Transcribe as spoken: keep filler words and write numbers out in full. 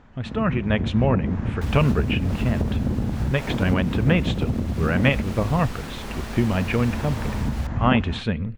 I started next morning for Tunbridge in Kent. Next I went to Maidstone, where I met with the harpist with whom I joined company, I to sing